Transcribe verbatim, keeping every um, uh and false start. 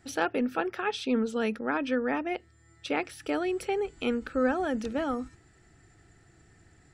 dress up in fun costumes like Roger Rabbit, Jack Skellington, and Cruella de Vil.